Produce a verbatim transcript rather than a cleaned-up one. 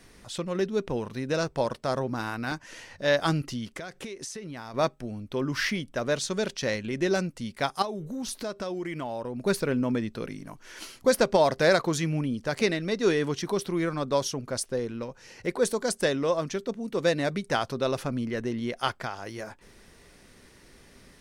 Sono le due torri della porta romana eh, antica che segnava appunto l'uscita verso Vercelli dell'antica Augusta Taurinorum, questo era il nome di Torino. Questa porta era così munita che nel Medioevo ci costruirono addosso un castello e questo castello a un certo punto venne abitato dalla famiglia degli Acaia.